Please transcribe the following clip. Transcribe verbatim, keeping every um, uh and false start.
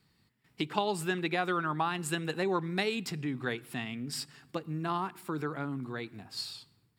He calls them together and reminds them that they were made to do great things, but not for their own greatness.